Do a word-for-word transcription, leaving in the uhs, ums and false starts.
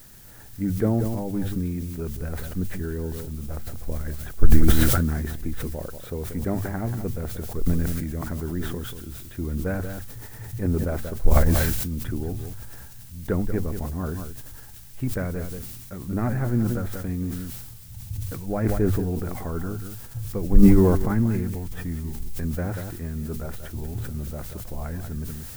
You don't always need the best materials and the best supplies to produce a nice piece of art. So if you don't have the best equipment, if you don't have the resources to invest in the best supplies and tools, don't give up on art. Keep at it. Not having the best things, life is a little bit harder, but when you are finally able to invest in the best tools and the best supplies and